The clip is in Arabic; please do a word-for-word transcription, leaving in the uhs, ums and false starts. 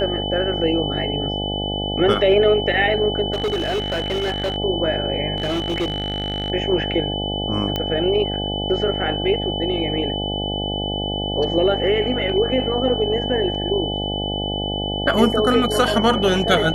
تلاتة زيهم عادي مثلا. ما انت فاهم. هنا وانت قاعد ممكن تاخد الألف أكنك خدته وبقى يعني تمام كده، مفيش مشكلة. مم. انت فاهمني، تصرف على البيت والدنيا جميلة. وصل لك؟ هي دي وجهة نظري بالنسبة للفلوس. لا انت وانت وجهة كلامك صح نظرك برضو. انت بالنسبة